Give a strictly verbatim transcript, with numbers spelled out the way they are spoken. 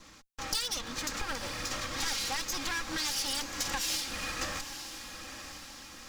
Dang it, it's recorded. Oh, that's a drop match, champ.